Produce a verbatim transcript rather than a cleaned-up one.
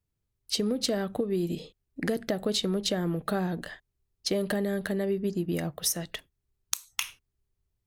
Kimu kyakubiri gattako kimu kya mukaaga kyenkanankana bibiri bya kusatu.